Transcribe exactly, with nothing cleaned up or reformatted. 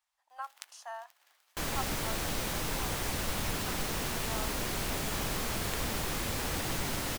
Nantlle, Pablo,